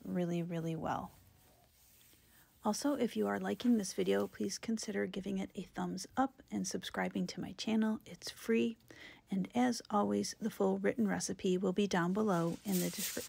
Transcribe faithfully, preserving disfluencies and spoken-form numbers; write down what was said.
really, really well. Also, if you are liking this video, please consider giving it a thumbs up and subscribing to my channel. It's free. And as always, the full written recipe will be down below in the